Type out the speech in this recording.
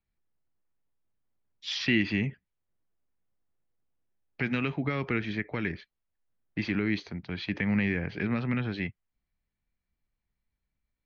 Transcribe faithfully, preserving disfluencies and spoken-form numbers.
Sí, sí. Pues no lo he jugado, pero sí sé cuál es. Y sí lo he visto, entonces sí tengo una idea. Es, es más o menos así.